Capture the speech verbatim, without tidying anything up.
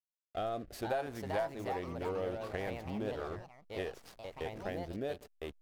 Um, so that is exactly, um, so exactly what a neurotransmitter is. It, it transmits a